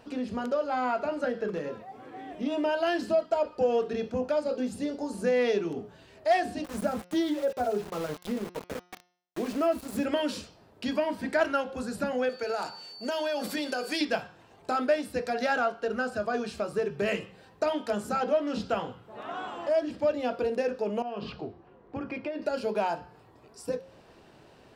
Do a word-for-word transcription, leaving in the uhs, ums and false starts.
que nos mandou lá, estamos a entender? Himalaias só está podre por causa dos cinco zero. Esse desafio é para os malanginos. Os nossos irmãos que vão ficar na oposição ao M P L A. Não é o fim da vida. Também, se calhar, a alternância vai os fazer bem. Estão cansados ou não estão? Eles podem aprender conosco. Porque quem está a jogar... Se